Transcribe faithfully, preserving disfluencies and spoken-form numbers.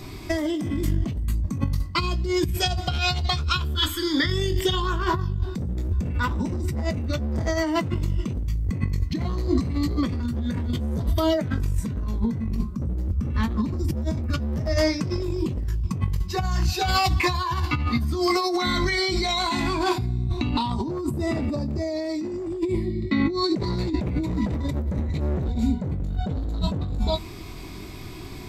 Addis Ababa assassinator, who said goodbye? Jungle man suffer a sound, who said goodbye? Joshua, the Zulu warrior, who said goodbye?